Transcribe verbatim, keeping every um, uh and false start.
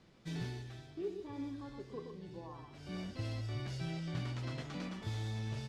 Please tell me how to cook E Bua.